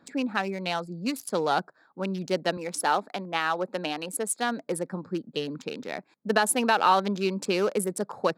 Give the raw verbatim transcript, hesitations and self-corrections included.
Between how your nails used to look when you did them yourself and now with the Mani system is a complete game changer. The best thing about Olive and June too is it's a quick